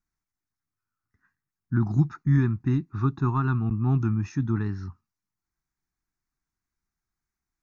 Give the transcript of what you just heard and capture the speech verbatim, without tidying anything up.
Le groupe U M P votera l'amendement de Monsieur Dolez.